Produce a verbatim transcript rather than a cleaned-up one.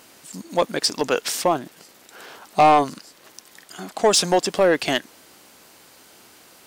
what makes it a little bit fun. Um, of course, in multiplayer, you can't